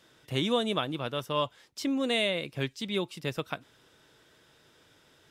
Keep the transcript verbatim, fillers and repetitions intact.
대의원이 많이 받아서 친문의 결집이 혹시 돼서 가...